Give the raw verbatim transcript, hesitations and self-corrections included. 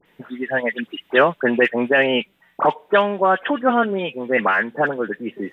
분위기상에 좀 있죠. 근데 굉장히 걱정과 초조함이 굉장히 많다는 걸 느낄 수 있어요.